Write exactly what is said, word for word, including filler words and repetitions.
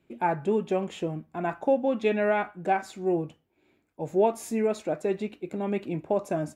Ado Junction and Akobo General Gas Road of what serious strategic economic importance